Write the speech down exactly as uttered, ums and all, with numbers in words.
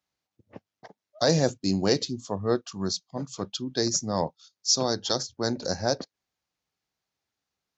I have been waiting for her to respond for two days now, so I just went ahead.